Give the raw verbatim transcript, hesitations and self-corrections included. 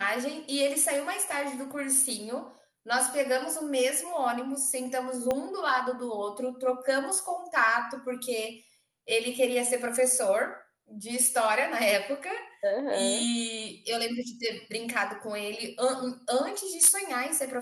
e ele saiu mais tarde do cursinho. Nós pegamos o mesmo ônibus, sentamos um do lado do outro, trocamos contato, porque ele queria ser professor de história na época. Uhum. E eu lembro de ter brincado com ele an- antes de sonhar em ser